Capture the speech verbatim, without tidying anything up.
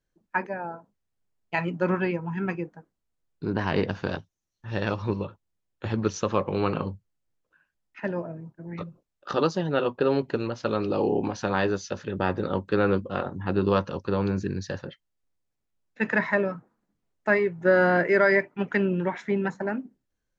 حاجة يعني ضرورية مهمة جدا. ده حقيقة فعلا. هي والله بحب السفر عموما أوي. حلو قوي، تمام. خلاص احنا لو كده ممكن مثلا لو مثلا عايزة تسافري بعدين أو كده نبقى نحدد وقت أو كده وننزل نسافر. فكرة حلوة. طيب، آه، ايه رأيك ممكن نروح فين مثلا؟